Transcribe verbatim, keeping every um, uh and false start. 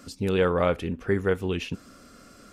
newly arrived in pre-revolution